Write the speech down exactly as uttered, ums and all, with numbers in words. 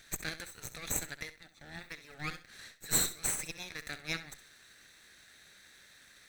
تستهدف إصدار سندات مقاومة باليوان في السوق الصيني لتنويع